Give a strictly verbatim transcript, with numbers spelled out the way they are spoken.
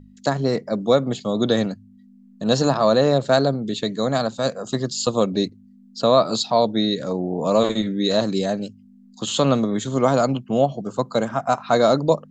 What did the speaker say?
فتح لي ابواب مش موجوده هنا. الناس اللي حواليا فعلا بيشجعوني على فع- فكره السفر دي، سواء اصحابي او قرايبي اهلي يعني، خصوصا لما بيشوفوا الواحد عنده طموح وبيفكر يحقق حاجه اكبر.